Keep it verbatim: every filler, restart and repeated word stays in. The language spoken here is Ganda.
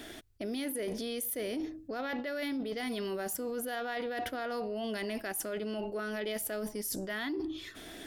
Emyezi egiyise wabaddewo embiranye mu basuubuzi abaali batwala obuwunga ne kasooli mu ggwanga lya South Sudan